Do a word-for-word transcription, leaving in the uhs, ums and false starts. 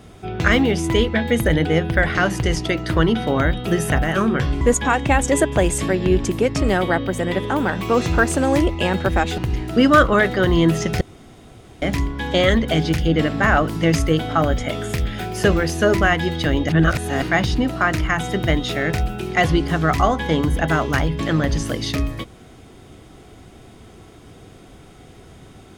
I'm your state representative for House District twenty-four, Lucetta Elmer. This podcast is a place for you to get to know Representative Elmer, both personally and professionally. We want Oregonians to feel safe and educated about their state politics. So we're so glad you've joined us on a fresh new podcast adventure as we cover all things about life and legislation.